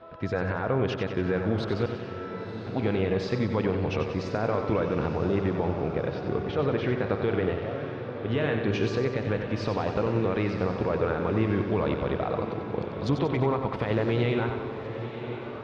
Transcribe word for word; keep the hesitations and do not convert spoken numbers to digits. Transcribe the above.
tizenhárom és kétezer-húsz között ugyanilyen összegű vagyon mosott tisztára a tulajdonában lévő bankon keresztül. És azzal is vétett a törvények, hogy jelentős összegeket vett ki szabálytalanul a részben a tulajdonában lévő olajipari vállalatokból. Az utóbbi hónapok fejleményei